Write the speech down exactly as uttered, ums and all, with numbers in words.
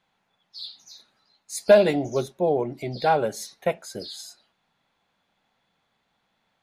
Spelling was born in Dallas, Texas.